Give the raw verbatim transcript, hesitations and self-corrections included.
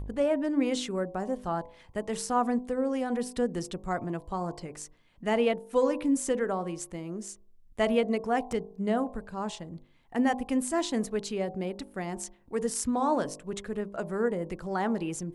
but they had been reassured by the thought that their sovereign thoroughly understood this department of politics, that he had fully considered all these things, that he had neglected no precaution, and that the concessions which he had made to France were the smallest which could have averted the calamities